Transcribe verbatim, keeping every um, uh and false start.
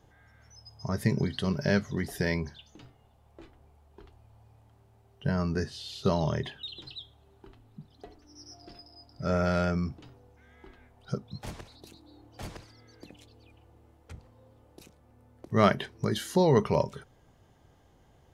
I think we've done everything down this side. Um, right, well, it's four o'clock.